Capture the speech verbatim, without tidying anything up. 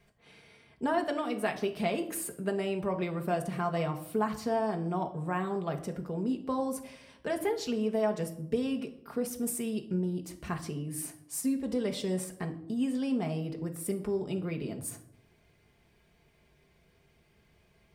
No, they're not exactly cakes. The name probably refers to how they are flatter and not round like typical meatballs, but essentially they are just big, Christmassy meat patties, super delicious and easily made with simple ingredients.